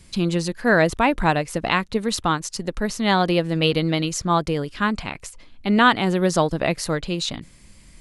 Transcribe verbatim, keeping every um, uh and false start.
Changes occur as byproducts of active response to the personality of the mate in many small daily contexts, and not as a result of exhortation.